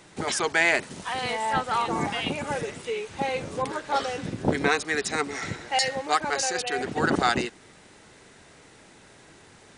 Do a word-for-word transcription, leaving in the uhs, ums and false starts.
Smells so bad. Yeah. It smells awful. I can't hardly see. Hey, one more coming. Reminds me of the time I hey, locked my sister in the porta potty.